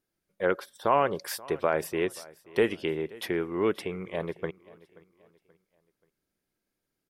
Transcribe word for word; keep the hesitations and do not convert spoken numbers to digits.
electronics devices dedicated to routing and communication.